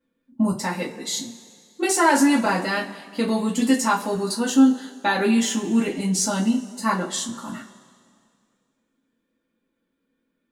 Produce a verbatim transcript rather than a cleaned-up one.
متحد بشیم. مثل اعضای بدن که با وجود تفاوت‌هاشون برای شعور انسانی تلاش میکنن.